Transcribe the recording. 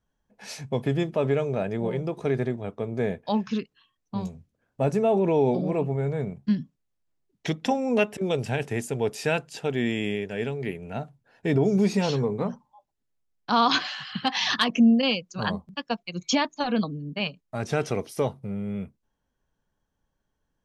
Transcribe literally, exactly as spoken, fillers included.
뭐 비빔밥 이런 거 아니고 어, 인도 커리 데리고 갈 건데, 어, 그래, 어, 음. 마지막으로 어, 물어보면은 응. 교통 같은 건 잘 돼 있어? 뭐 지하철이나 이런 게 있나? 이게 너무 무시하는 건가? 아, 아, 근데 좀 어. 안타깝게도 지하철은 없는데, 아, 지하철 없어? 음.